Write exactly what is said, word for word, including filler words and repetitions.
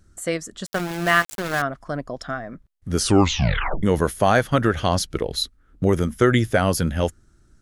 saves just a massive amount of clinical time. The source: over five hundred hospitals, more than thirty thousand health